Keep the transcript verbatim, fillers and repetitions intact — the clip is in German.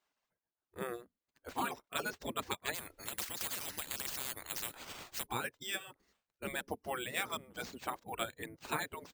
Mhm. Es war auch alles drunter vereint, ne? Das muss man ja auch mal ehrlich sagen. Also, sobald ihr in der populären Wissenschaft oder in Zeitungs